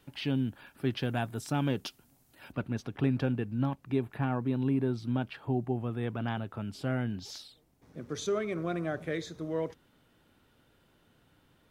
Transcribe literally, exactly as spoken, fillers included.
action featured at the summit. But Mister Clinton did not give Caribbean leaders much hope over their banana concerns. In pursuing and winning our case at the World